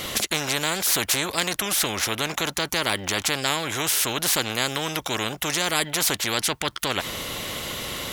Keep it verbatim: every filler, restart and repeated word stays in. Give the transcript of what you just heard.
इंजिनान सचिव आनी तूं संशोधन करता त्या राज्याचें नांव ह्यो सोद संज्ञा नोंद करून तुज्या राज्य सचिवाचो पत्तो लाय.